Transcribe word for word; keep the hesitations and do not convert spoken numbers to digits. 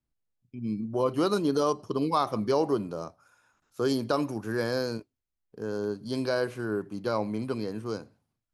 嗯，我觉得你的普通话很标准的，所以当主持人，呃，应该是比较名正言顺。